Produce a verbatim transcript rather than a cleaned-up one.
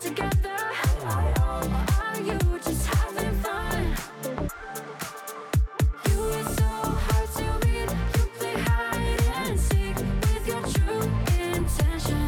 together. Are you just having fun? You are so hard to read. You play hide and seek with your true intention.